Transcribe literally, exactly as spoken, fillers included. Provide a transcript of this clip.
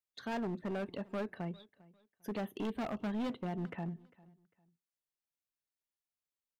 Strahlung verläuft erfolgreich, sodass Eva operiert werden kann.